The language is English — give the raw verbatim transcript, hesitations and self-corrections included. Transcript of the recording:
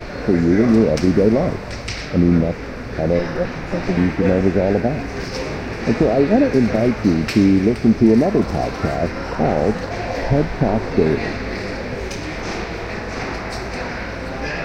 for you in your everyday life. I mean, that's kind of what Simple Wisdom is all about. And so I want to invite you to listen to another podcast called TED Talk Daily.